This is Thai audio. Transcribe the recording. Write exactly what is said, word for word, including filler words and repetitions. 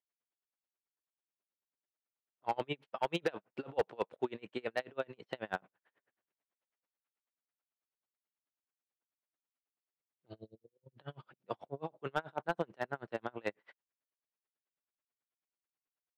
อ๋อ มี อ๋อ มีแบบระบบแบบคุยในเกมได้ด้วยนี่ใช่ไหมครับ? โอ้โฮ น่า โอ้โฮ ขอบคุณมากครับ น่าสนใจ น่าสนใจมากเลย